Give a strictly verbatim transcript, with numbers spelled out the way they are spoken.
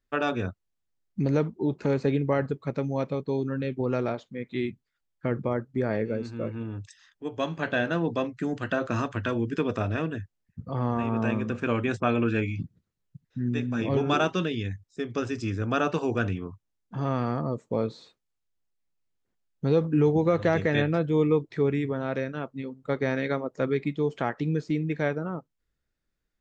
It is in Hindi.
पढ़ा गया। मतलब वो सेकंड पार्ट जब खत्म हुआ था तो उन्होंने बोला लास्ट में कि थर्ड पार्ट भी आएगा हम्म इसका। हम्म हम्म वो बम फटा है ना, वो बम क्यों फटा, कहाँ फटा, वो भी तो बताना है उन्हें। नहीं बताएंगे तो हाँ। फिर ऑडियंस पागल हो जाएगी। देख हम्म, भाई, और वो मरा तो नहीं है, सिंपल सी चीज है, मरा तो होगा नहीं वो। हाँ ऑफ कोर्स। मतलब लोगों का अब क्या देखते कहना है हैं। ना, जो लोग थ्योरी बना रहे हैं ना अपनी, उनका कहने का मतलब है कि जो स्टार्टिंग में सीन दिखाया था ना,